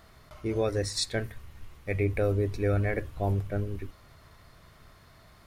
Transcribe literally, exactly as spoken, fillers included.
He was assistant editor with Leonard Compton.